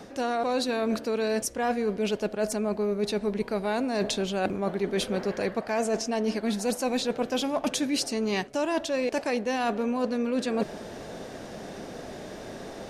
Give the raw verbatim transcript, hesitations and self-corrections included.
To poziom, który sprawiłby, że te prace mogłyby być opublikowane, czy że moglibyśmy tutaj pokazać na nich jakąś wzorcowość reportażową? Oczywiście nie. To raczej taka idea, by młodym ludziom